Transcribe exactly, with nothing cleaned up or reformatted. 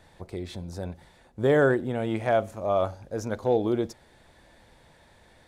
applications. And there, you know, you have, uh, as Nicole alluded to,